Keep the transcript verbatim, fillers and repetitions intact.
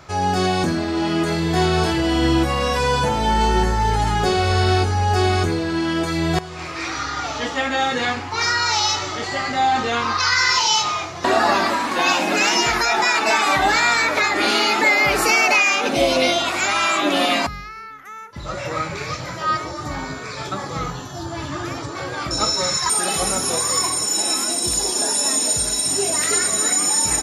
استعدادا استعدادا Apa? Apa? Silakan masuk.